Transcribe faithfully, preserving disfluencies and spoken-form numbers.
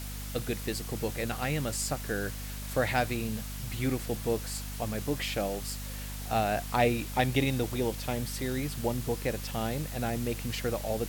a good physical book, and I am a sucker for having beautiful books on my bookshelves. Uh, I, I'm getting the Wheel of Time series one book at a time, and I'm making sure that all the